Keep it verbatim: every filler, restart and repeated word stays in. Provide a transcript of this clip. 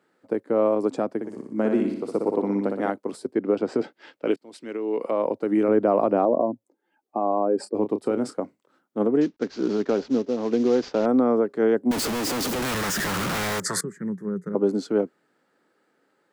Tak začátek v médiích, to se potom tak nějak prostě ty dveře se tady v tom směru otevíraly dál a dál a, a je z toho to, co je dneska. No dobrý, tak říkal, že jsi měl ten holdingový sen, a tak jak moc jsem se úplně dneska, co jsou všechno tvoje teda biznisové